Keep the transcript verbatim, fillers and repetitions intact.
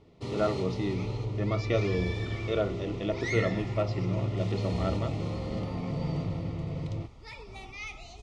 Era algo así demasiado, era, el, el acceso era muy fácil, ¿no? El acceso a un arma.